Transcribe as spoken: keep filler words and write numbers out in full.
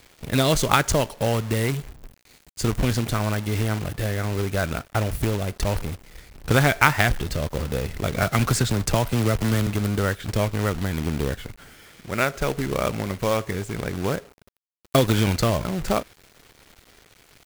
And also, I talk all day to the point sometimes when I get here, I'm like, dang, I don't really got, I don't feel like talking. Because I, ha- I have to talk all day. Like, I, I'm consistently talking, reprimanding, giving direction, talking, reprimanding, giving direction. When I tell people I'm on a podcast, they're like, what? Oh, because you don't talk. I don't talk.